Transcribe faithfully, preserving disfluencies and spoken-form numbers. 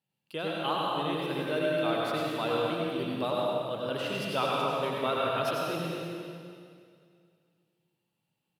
क्या आप मेरे खरीदारी कार्ट से बायोटीक लिप बाम और हर्शीज़ डार्क चॉकलेट बार हटा सकते हैं?